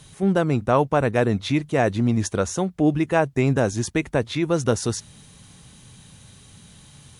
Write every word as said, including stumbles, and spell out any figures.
fundamental para garantir que a administração pública atenda às expectativas da sociedade.